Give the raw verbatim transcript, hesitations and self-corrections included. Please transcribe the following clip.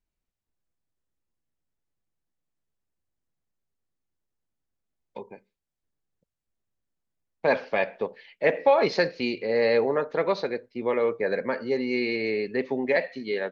Ok. Perfetto. E poi senti, eh, un'altra cosa che ti volevo chiedere, ma ieri dei funghetti glieli